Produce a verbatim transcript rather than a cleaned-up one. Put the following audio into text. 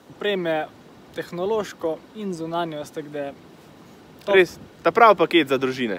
opreme tehnološko in zunanjost, tako da... Res, ta prav paket za družine.